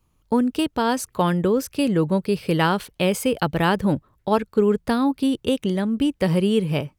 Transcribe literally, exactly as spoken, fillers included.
उनके पास कोंडोज़ के लोगों के खिलाफ ऐसे अपराधों और क्रूरताओं की एक लंबी तहरीर है।